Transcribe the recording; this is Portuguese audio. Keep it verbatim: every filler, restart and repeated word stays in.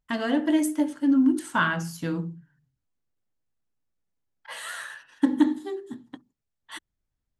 Agora parece que tá ficando muito fácil.